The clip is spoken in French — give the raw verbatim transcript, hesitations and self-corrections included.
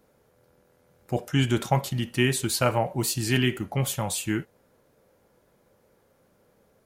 Pour plus de tranquillité, ce savant aussi zélé que consciencieux